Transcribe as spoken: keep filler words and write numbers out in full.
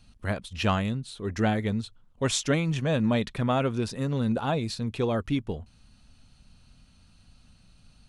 Perhaps giants or dragons or strange men might come out of this inland ice and kill our people.